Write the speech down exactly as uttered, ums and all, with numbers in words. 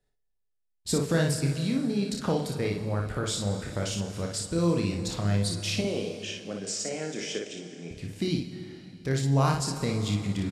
So friends, if you need to cultivate more personal and professional flexibility in times of change, when the sands are shifting beneath your feet, there's lots of things you can do